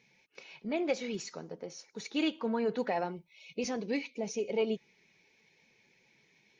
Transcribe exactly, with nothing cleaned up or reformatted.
Nendes ühiskondades, kus kiriku mõju tugevam, lisandub ühtlasi religi-